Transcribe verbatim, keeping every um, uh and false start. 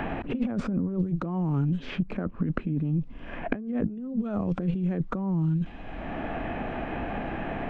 He hasn't really gone, she kept repeating, and yet knew well that he had gone.